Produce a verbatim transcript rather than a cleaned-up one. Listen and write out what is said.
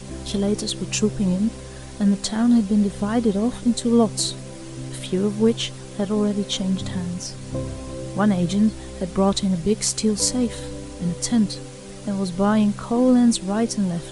Chelators were trooping in, and the town had been divided off into lots, a few of which had already changed hands. One agent had brought in a big steel safe and a tent, and was buying coal lands right and left.